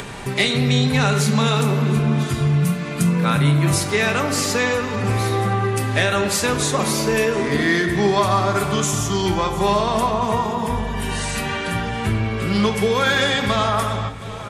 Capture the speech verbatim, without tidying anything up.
Em minhas mãos, carinhos que eram seus, eram seus, só seus. E guardo sua voz no poema